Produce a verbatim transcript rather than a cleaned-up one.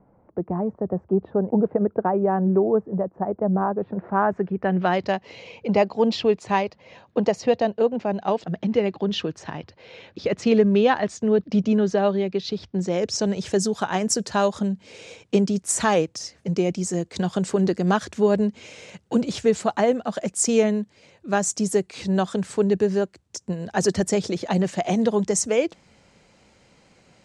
begeistert. Das geht schon ungefähr mit drei Jahren los. In der Zeit der magischen Phase geht dann weiter in der Grundschulzeit. Und das hört dann irgendwann auf am Ende der Grundschulzeit. Ich erzähle mehr als nur die Dinosauriergeschichten selbst, sondern ich versuche einzutauchen in die Zeit, in der diese Knochenfunde gemacht wurden. Und ich will vor allem auch erzählen, was diese Knochenfunde bewirkten. Also tatsächlich eine Veränderung des Weltbildes.